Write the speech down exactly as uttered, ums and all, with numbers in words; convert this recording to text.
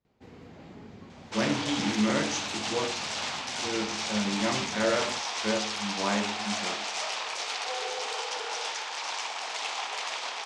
When he emerged, it was with a young Arab dressed in white and black.